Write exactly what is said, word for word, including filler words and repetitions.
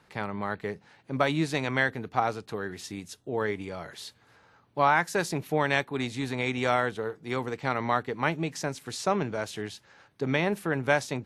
counter market and by using American depository receipts or A D Rs. While accessing foreign equities using A D Rs or the over-the-counter market might make sense for some investors, demand for investing